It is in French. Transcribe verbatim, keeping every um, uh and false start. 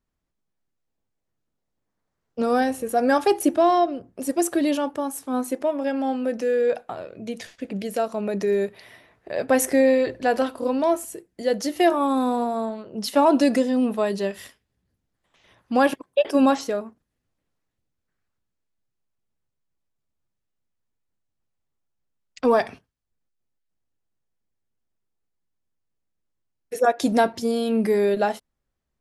Ouais, c'est ça. Mais en fait, c'est pas, c'est pas ce que les gens pensent. Enfin, c'est pas vraiment en mode euh, des trucs bizarres en mode euh, euh, parce que la dark romance, il y a différents différents degrés, on va dire. Moi, je m'arrête au mafia. Ouais, c'est ça, kidnapping, euh, la fille.